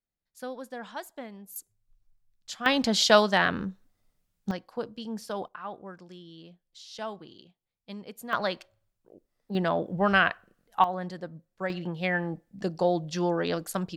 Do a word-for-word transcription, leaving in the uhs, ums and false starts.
So it was their husbands trying to show them, like, quit being so outwardly showy. And it's not like, you know, we're not all into the braiding hair and the gold jewelry like some people